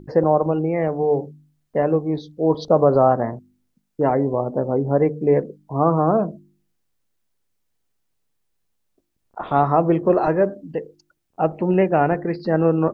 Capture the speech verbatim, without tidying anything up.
ऐसे नॉर्मल नहीं है वो, कह लो कि स्पोर्ट्स का बाजार है। क्या ही बात है भाई, हर एक प्लेयर। हाँ हाँ। हाँ हाँ बिल्कुल। अगर दे- अब तुमने कहा ना क्रिस्टियानो